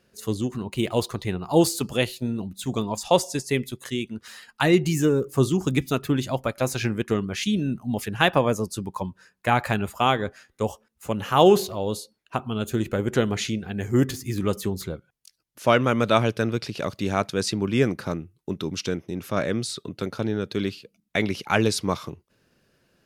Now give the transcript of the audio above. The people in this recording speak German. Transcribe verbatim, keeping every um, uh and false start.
versuchen, okay, aus Containern auszubrechen, um Zugang aufs Host-System zu kriegen. All diese Versuche gibt es natürlich auch bei klassischen virtuellen Maschinen, um auf den Hypervisor zu bekommen. Gar keine Frage. Doch von Haus aus hat man natürlich bei virtuellen Maschinen ein erhöhtes Isolationslevel. Vor allem, weil man da halt dann wirklich auch die Hardware simulieren kann, unter Umständen in V Ms, und dann kann ich natürlich eigentlich alles machen.